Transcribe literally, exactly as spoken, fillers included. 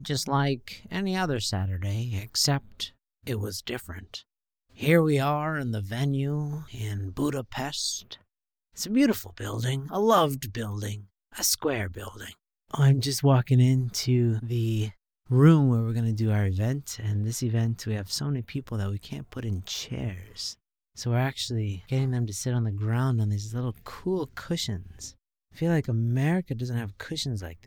just like any other Saturday, except it was different. Here we are in the venue in Budapest. It's a beautiful building, a loved building, a square building. I'm just walking into the room where we're going to do our event, and this event we have so many people that we can't put in chairs. So we're actually getting them to sit on the ground on these little cool cushions. I feel like America doesn't have cushions like